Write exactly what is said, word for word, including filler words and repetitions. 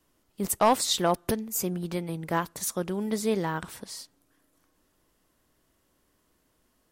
Ils ovs schloppan, semidan en gattas rodundas e larvas.